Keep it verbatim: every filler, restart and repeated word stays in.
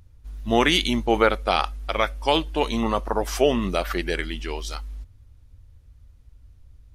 Morì in povertà, raccolto in una profonda fede religiosa.